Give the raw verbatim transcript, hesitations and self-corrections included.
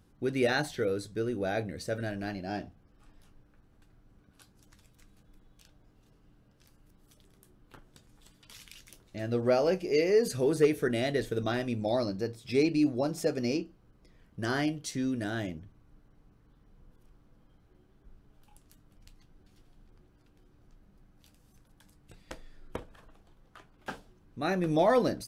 With the Astros, Billy Wagner, seven out of ninety-nine. And the relic is Jose Fernandez for the Miami Marlins. That's J B one seven eight nine two nine. Miami Marlins.